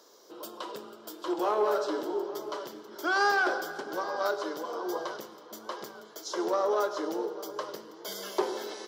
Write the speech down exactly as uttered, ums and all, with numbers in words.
Chihuahua, Chihuahua. Hey! Chihuahua, Chihuahua. Chihuahua, Chihuahua.